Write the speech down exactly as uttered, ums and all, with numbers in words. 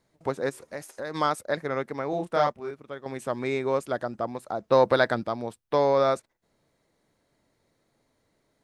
Pues es, es eh, más el género que me gusta, pude disfrutar con mis amigos, la cantamos a tope, la cantamos todas.